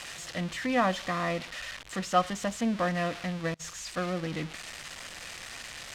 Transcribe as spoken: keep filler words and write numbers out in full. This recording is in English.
and triage guide for self-assessing burnout and risks for related